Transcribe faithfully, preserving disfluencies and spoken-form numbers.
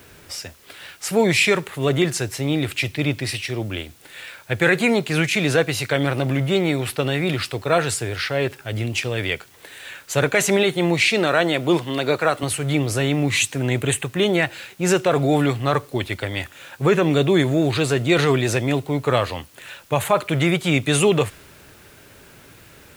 Свой ущерб владельцы оценили в четыре тысячи рублей. Оперативники изучили записи камер наблюдения и установили, что кражи совершает один человек. сорокасемилетний мужчина ранее был многократно судим за имущественные преступления и за торговлю наркотиками. В этом году его уже задерживали за мелкую кражу. По факту девяти эпизодов